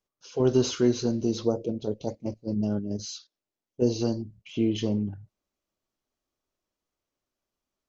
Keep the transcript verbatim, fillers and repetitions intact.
For this reason, these weapons are technically known as fission fusion.